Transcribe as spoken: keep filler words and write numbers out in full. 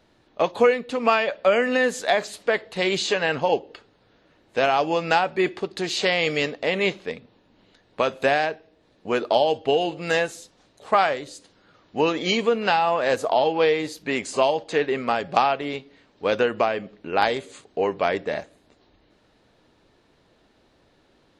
according to my earnest expectation and hope that I will not be put to shame in anything, but that with all boldness Christ will even now as always be exalted in my body, whether by life or by death.